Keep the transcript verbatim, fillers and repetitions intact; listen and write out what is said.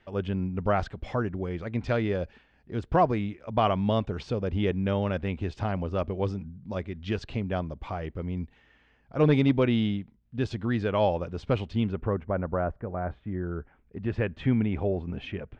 and Nebraska parted ways. I can tell you it was probably about a month or so that he had known I think his time was up. It wasn't like it just came down the pipe. I mean, I don't think anybody disagrees at all that the special teams approach by Nebraska last year, it just had too many holes in the ship.